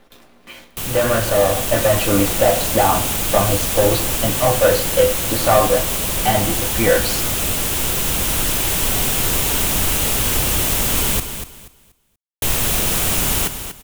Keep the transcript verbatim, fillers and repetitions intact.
Demerzel eventually steps down from his post and offers it to Saldren, and disappears.